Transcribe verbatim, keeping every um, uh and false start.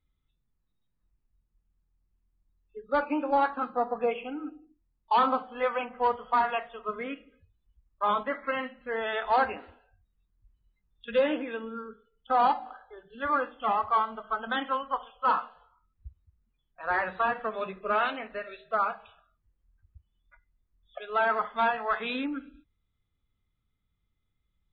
He's working towards some propagation, almost delivering four to five lectures a week from different uh, audiences. Today he will talk, he will deliver his talk on the fundamentals of Islam. And I recite from Holy Quran and then we start. Bismillahir Rahmanir Rahim.